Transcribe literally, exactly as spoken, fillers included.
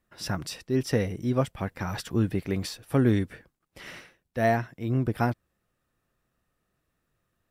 samt deltage i vores podcast udviklingsforløb. Der er ingen begrænsning